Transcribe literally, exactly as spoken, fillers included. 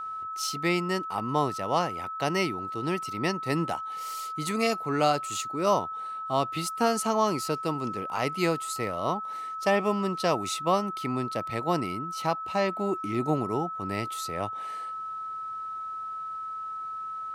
집에 있는 안마의자와 약간의 용돈을 드리면 된다. 이 중에 골라주시고요. 어, 비슷한 상황 있었던 분들 아이디어 주세요. 짧은 문자 오십 원, 긴 문자 백 원인 샵 팔구일공으로 보내주세요.